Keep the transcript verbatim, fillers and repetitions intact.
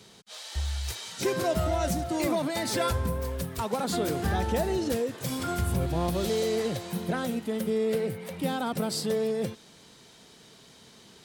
De propósito. Envolvência. Agora sou eu. Daquele jeito. Foi bom rolê pra entender que era pra ser